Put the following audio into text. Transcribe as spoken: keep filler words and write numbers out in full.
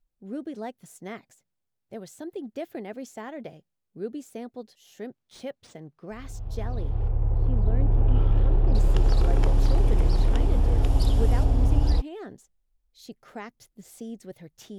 Ruby liked the snacks. There was something different every Saturday. Ruby sampled shrimp chips and grass jelly. She learned to eat pumpkin seeds like the children in China do, without using her hands. She cracked the seeds with her teeth.